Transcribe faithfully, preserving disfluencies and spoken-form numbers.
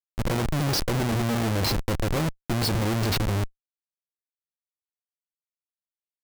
Полагаю, господин Генеральный секретарь, и забыл за собой.